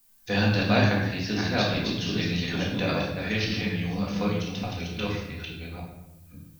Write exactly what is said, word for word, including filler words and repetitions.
Während der Balkankrise sind aber die Unzulänglichkeiten der Europäischen Union voll zum Tafeln der Definition gekommen.